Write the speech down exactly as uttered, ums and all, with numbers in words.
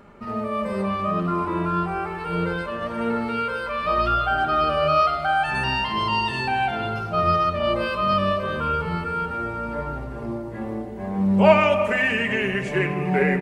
Oh, krieg ich in dem